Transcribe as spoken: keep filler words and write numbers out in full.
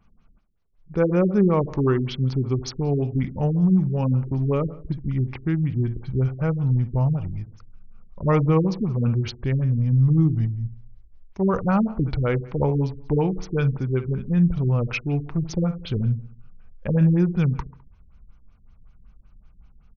that of the operations of the soul, the only ones left to be attributed to the heavenly bodies are those of understanding and moving, for appetite follows both sensitive and intellectual perception, and is imp-